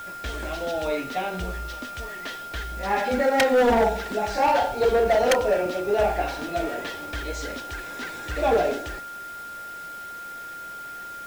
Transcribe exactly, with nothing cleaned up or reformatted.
Estamos editando. Aquí tenemos la sala y el verdadero perro que cuida la casa. Míralo ahí. Ese. Míralo ahí.